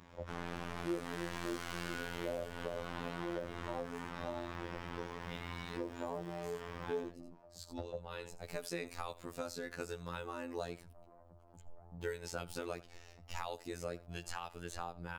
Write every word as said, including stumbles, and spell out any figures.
School of Mines. I kept saying calc professor because in my mind, like, during this episode, like, calc is like the top of the top math.